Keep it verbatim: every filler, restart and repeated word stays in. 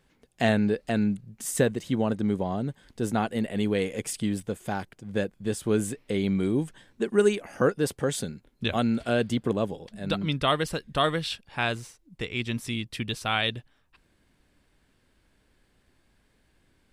and and said that he wanted to move on does not in any way excuse the fact that this was a move that really hurt this person yeah. on a deeper level. And I mean, Darvish Darvish has the agency to decide